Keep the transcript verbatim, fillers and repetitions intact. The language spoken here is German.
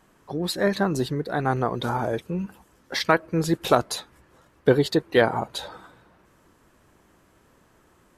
Großeltern sich miteinander unterhalten, schnackten sie platt, berichtet Gerhard.